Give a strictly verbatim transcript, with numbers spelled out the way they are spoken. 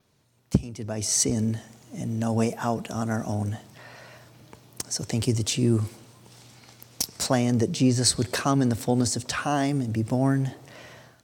tainted by sin and no way out on our own. So thank you that you planned that Jesus would come in the fullness of time and be born.